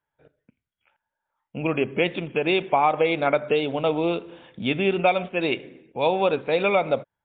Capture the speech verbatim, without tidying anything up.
உங்களுடைய பேச்சும் சரி, பார்வை, நடத்தை, உணவு எது இருந்தாலும் சரி, ஒவ்வொரு செயலும் அந்த